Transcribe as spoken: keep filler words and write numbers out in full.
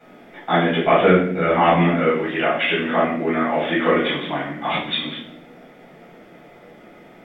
eine Debatte äh, haben, äh, wo jeder abstimmen kann, ohne auf die Koalitionsmeinung achten zu müssen.